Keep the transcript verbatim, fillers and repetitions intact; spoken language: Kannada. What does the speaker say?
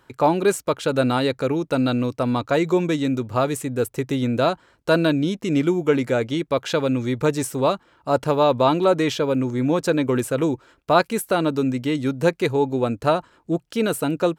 ಕಾಂಗ್ರೆಸ್ ಪಕ್ಷದ ನಾಯಕರು ತನ್ನನ್ನು ತಮ್ಮ ಕೈಗೊಂಬೆಯೆಂದು ಭಾವಿಸಿದ್ದ ಸ್ಥಿತಿಯಿಂದ ತನ್ನ ನೀತಿ ನಿಲುವುಗಳಿಗಾಗಿ ಪಕ್ಷವನ್ನು ವಿಭಜಿಸುವ ಅಥವಾ ಬಾಂಗ್ಲಾದೇಶವನ್ನು ವಿಮೋಚನೆಗೊಳಿಸಲು ಪಾಕಿಸ್ತಾನದೊಂದಿಗೆ ಯುದ್ಧಕ್ಕೆ ಹೋಗುವಂಥ ಉಕ್ಕಿನ ಸಂಕಲ್ಪವನ್ನು